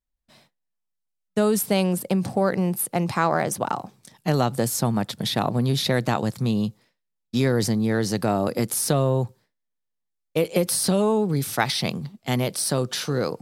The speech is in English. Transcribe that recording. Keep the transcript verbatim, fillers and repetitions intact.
those things importance and power as well. I love this so much, Michelle. When you shared that with me years and years ago, it's so, it, it's so refreshing and it's so true.